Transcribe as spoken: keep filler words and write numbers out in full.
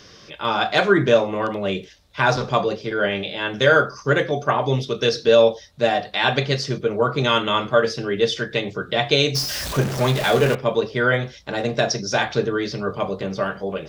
Uh, every bill normally has a public hearing, and there are critical problems with this bill that advocates who've been working on nonpartisan redistricting for decades could point out at a public hearing, and I think that's exactly the reason Republicans aren't holding